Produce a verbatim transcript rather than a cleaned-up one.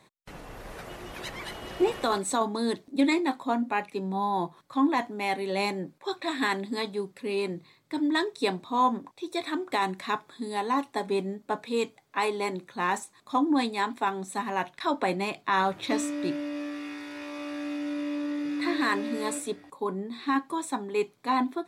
ในตอนเช้ามืดอยู่ในนครบาติมอร์ของรัฐแมริแลนด์พวกทหารเรือยูเครนกำลังเตรียมพร้อมที่จะทำการขับเรือลาดตระเวนประเภท Island Class ของหน่วยยามฝั่งสหรัฐเข้าไปในอ่าวแชสปิกทหารเรือสิบคนหากก็สำเร็จการฝึก